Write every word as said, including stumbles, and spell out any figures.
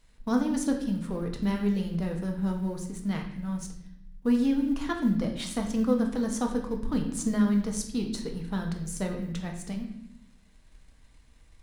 While he was looking for it, Mary leaned over her horse's neck and asked, "Were you and Cavendish setting all the philosophical points now in dispute that you found him so interesting?"